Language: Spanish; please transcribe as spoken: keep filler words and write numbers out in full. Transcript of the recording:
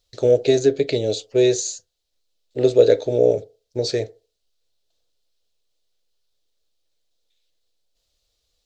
Como que desde pequeños, pues, los vaya como, no sé.